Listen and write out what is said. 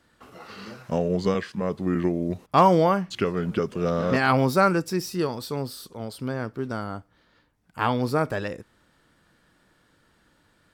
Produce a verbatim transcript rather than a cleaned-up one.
À onze ans, je fumais à tous les jours. Ah ouais? Jusqu'à vingt-quatre ans. Mais à onze ans, là, tu sais, si, on, si on, on se met un peu dans... À onze ans, t'allais...